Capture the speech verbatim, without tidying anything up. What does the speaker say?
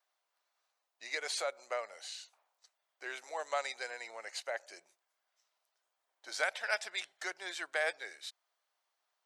You get a sudden bonus. There's more money than anyone expected. Does that turn out to be good news or bad news?